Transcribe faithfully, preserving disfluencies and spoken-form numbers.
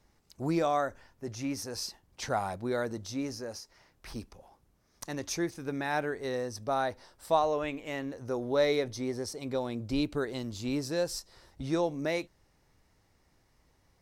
We are the Jesus tribe. We are the Jesus people. And the truth of the matter is, by following in the way of Jesus and going deeper in Jesus, you'll make